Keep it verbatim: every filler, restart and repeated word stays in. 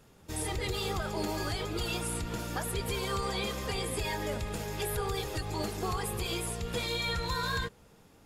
Sempre мило улыбнись, освети улыбкой землю, и с улыбкой пусть спустись.